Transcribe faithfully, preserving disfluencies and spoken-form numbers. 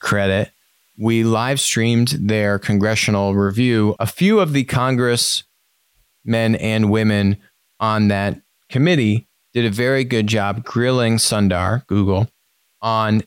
credit. We live streamed their congressional review. A few of the Congress men and women on that committee did a very good job grilling Sundar, Google, on